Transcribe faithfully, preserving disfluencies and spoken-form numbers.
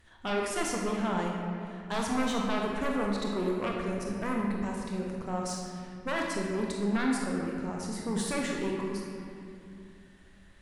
are excessively high, as measured by the prevalent degree of opulence and earning capacity of the class relatively to the non-scholarly classes whose social equals